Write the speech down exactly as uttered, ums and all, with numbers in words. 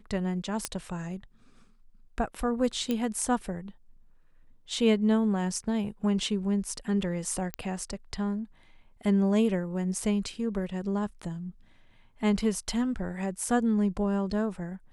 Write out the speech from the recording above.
and unjustified, but for which she had suffered. She had known last night when she winced under his sarcastic tongue, and later when Saint Hubert had left them, and his temper had suddenly boiled over,